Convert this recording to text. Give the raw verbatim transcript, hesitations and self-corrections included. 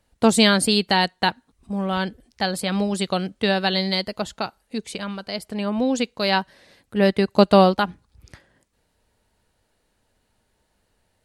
tosiaan siitä, että mulla on tällaisia muusikon työvälineitä, koska yksi ammateistani on muusikko ja löytyy kotolta